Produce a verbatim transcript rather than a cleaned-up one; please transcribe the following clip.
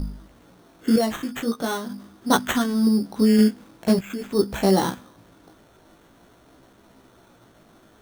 hiyashi chuka, makang mukui, and seafood paella.